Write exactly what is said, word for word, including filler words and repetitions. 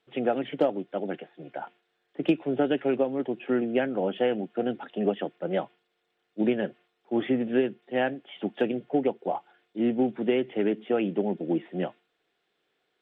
진강을 시도하고 있다고 밝혔습니다. 특히 군사적 결과물 도출을 위한 러시아의 목표는 바뀐 것이 없다며 우리는 도시들에 대한 지속적인 포격과 일부 부대의 재배치와 이동을 보고 있으며